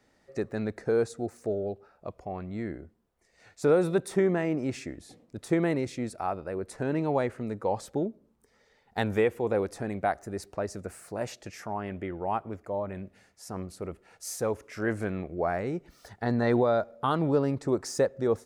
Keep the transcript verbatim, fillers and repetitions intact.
it, then the curse will fall upon you. So those are the two main issues. The two main issues are that they were turning away from the gospel, and therefore they were turning back to this place of the flesh to try and be right with God in some sort of self-driven way. And they were unwilling to accept the authority